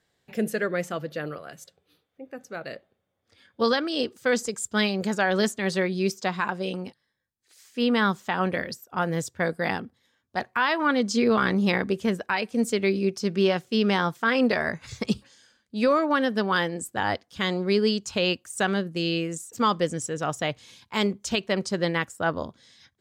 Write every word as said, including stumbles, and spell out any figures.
consider myself a generalist. I think that's about it. Well, let me first explain, because our listeners are used to having female founders on this program. But I wanted you on here because I consider you to be a female finder. You're one of the ones that can really take some of these small businesses, I'll say, and take them to the next level.